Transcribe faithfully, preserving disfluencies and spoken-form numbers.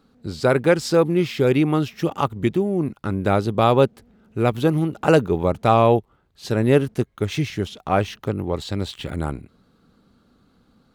زرگر صأبنہِ شٲعری منٛز چھُ اکھ بِدون اندازٕ باوتھ، لفظن ہُنٛد الگ ورتاو، سرینٮ۪ر تہٕ کشش یۄس عاشقن وولسنس چھےٚ انان۔